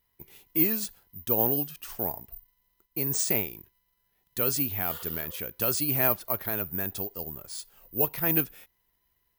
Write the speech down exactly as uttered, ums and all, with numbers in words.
Is Donald Trump insane? Does he have dementia? Does he have a kind of mental illness? What kind of